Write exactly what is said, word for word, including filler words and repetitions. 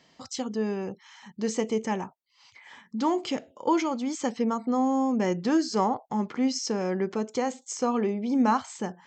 sortir de, de cet état-là. Donc aujourd'hui, ça fait maintenant bah, deux ans. En plus, euh, le podcast sort le huit mars.